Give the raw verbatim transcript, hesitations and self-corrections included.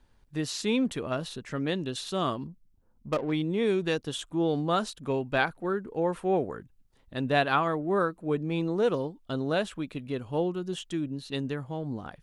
This seemed to us a tremendous sum, but we knew that the school must go backward or forward, and that our work would mean little unless we could get hold of the students in their home life.